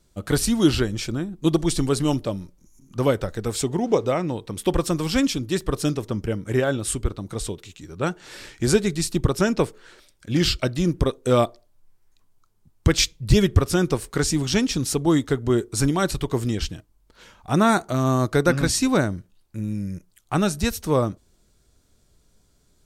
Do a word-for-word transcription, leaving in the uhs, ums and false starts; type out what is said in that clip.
красивые женщины, ну, допустим, возьмем там, давай так, это все грубо, да, но там сто процентов женщин, десять процентов там прям реально супер там красотки какие-то, да. Из этих десяти процентов лишь один, э, почти девять процентов красивых женщин собой как бы занимаются только внешне. Она, э, когда mm-hmm. красивая, э, она с детства